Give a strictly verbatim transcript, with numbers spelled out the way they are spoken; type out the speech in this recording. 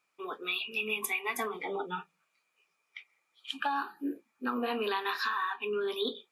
หมดไหมไม่แน่ใจน่าจะเหมือนกันหมดเนาะก็น้องแบมอีกแล้วนะคะเป็นเวอร์นี้